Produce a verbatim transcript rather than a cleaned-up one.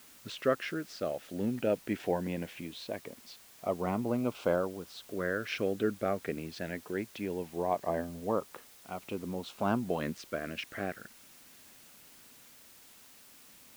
The structure itself loomed up before me in a few seconds, a rambling affair with square-shouldered balconies and a great deal of wrought iron work, after the most flamboyant Spanish pattern.